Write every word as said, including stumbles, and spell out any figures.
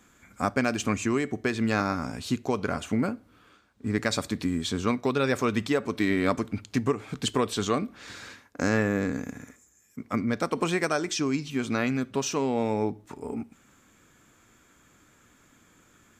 απέναντι στον Χιούι που παίζει μια χ κόντρα, ας πούμε, ειδικά σε αυτή τη σεζόν, κόντρα διαφορετική από, τη, από την πρω, της πρώτης σεζόν. Ε, μετά το πώς έχει καταλήξει ο ίδιος να είναι τόσο